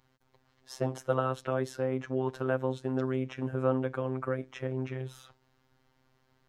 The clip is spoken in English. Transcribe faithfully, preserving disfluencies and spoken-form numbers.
Since the last ice age, water levels in the region have undergone great changes.